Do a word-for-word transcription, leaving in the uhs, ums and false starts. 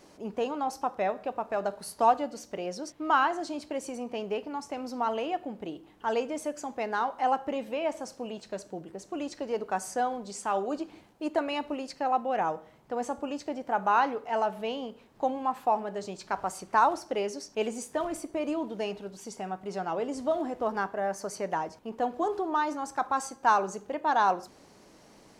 tem o nosso papel, que é o papel da custódia dos presos, mas a gente precisa entender que nós temos uma lei a cumprir. A lei de execução penal, ela prevê essas políticas públicas, política de educação, de saúde e também a política laboral. Então, essa política de trabalho, ela vem como uma forma da gente capacitar os presos. Eles estão esse período dentro do sistema prisional, eles vão retornar para a sociedade. Então, quanto mais nós capacitá-los e prepará-los